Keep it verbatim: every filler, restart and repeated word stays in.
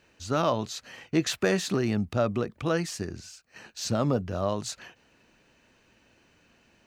results, especially in public places. Some adults